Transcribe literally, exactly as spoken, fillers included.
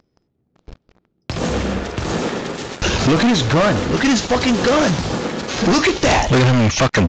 Look at his gun. Look at his fucking gun. Look at that. Look at how many fucking